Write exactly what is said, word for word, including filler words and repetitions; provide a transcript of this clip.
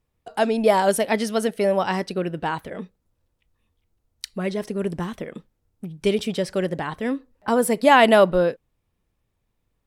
I mean, yeah, I was like, I just wasn't feeling well. I had to go to the bathroom. Why'd you have to go to the bathroom? Didn't you just go to the bathroom? I was like, yeah, I know, but